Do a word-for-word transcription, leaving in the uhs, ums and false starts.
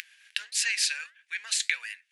Don't say so. We must go in.